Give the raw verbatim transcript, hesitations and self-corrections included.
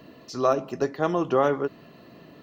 It's like the camel driver